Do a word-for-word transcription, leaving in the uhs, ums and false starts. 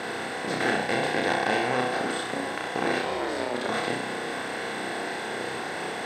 oder entweder einmal Fußgängerfrei sind auf dem